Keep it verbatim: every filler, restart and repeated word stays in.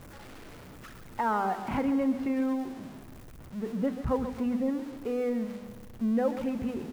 Uh, heading into th this postseason is no K P.